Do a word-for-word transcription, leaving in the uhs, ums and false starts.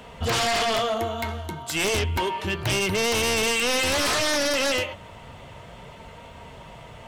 जे भुख दे